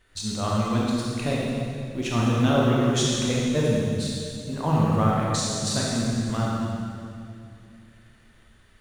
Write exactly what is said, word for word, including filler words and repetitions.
Saint Arnie went to the cave, which I have now rechristened Cape Evans, in honour of our excellent second man.